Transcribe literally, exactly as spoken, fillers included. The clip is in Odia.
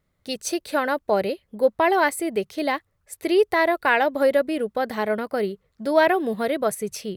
କିଛିକ୍ଷଣ ପରେ ଗୋପାଳ ଆସି ଦେଖିଲା, ସ୍ତ୍ରୀ ତାର କାଳଭୈରବୀ ରୂପ ଧାରଣ କରି ଦୁଆର ମୁହଁରେ ବସିଛି ।